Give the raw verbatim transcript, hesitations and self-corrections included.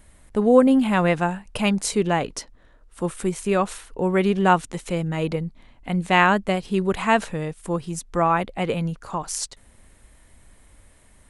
The warning, however, came too late, for Frithiof already loved the fair maiden, and vowed that he would have her for his bride at any cost.